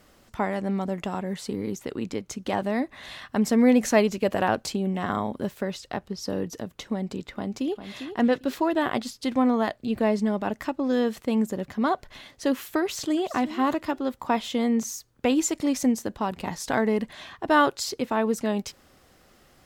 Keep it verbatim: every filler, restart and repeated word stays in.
part of the mother-daughter series that we did together. Um, so I'm really excited to get that out to you now, the first episodes of twenty twenty. twenty? Um, but before that, I just did want to let you guys know about a couple of things that have come up. So firstly, I've had a couple of questions, basically since the podcast started, about if I was going to